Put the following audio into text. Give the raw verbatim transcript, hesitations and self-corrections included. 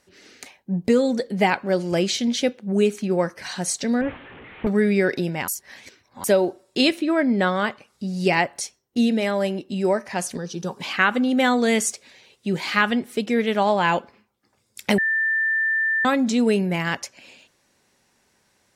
Build that relationship with your customer through your emails. So if you're not yet emailing your customers, you don't have an email list, you haven't figured it all out, and on doing that,